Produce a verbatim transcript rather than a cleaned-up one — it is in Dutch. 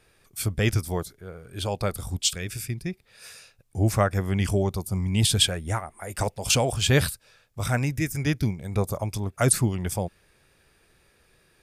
verbeterd wordt, uh, is altijd een goed streven, vind ik. Hoe vaak hebben we niet gehoord dat een minister zei, ja, maar ik had nog zo gezegd, we gaan niet dit en dit doen. En dat de ambtelijke uitvoering ervan